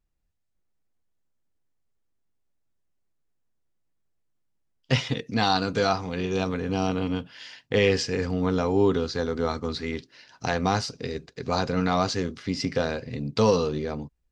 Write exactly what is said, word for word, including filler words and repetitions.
No, no te vas a morir de hambre, no, no, no. Es, es un buen laburo, o sea, lo que vas a conseguir. Además, eh, te- vas a tener una base física en todo, digamos.